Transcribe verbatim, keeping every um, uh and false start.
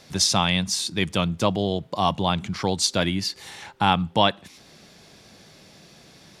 the science. They've done double uh, blind controlled studies. Um, but